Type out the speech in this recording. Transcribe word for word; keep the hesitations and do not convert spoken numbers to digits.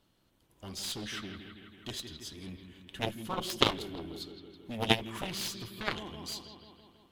on social distancing. And to enforce those rules, we will increase the fines